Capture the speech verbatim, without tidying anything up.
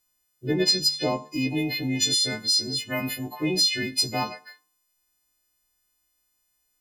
Limited stop evening commuter services run from Queen Street to Balloch.